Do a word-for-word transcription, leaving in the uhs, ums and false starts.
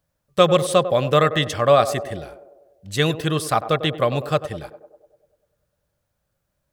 ଗତବର୍ଷ ପନ୍ଦରଟି ଝଡ଼ ଆସିଥିଲା, ଯେଉଁଥିରୁ ସାତଟି ପ୍ରମୁଖ ଥିଲା ।